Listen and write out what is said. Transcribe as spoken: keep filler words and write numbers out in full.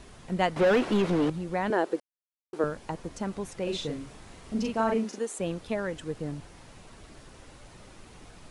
And that very evening he ran up against at the Temple station, and he got into the same carriage with him.